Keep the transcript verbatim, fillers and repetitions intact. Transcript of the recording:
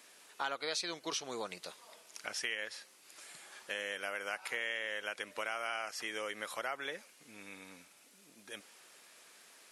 a lo que había sido un curso muy bonito. Así es. Eh, la verdad es que la temporada ha sido inmejorable. Mm, de...